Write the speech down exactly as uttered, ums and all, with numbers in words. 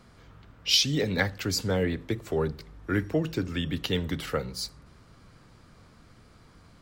She and actress Mary Pickford reportedly became good friends.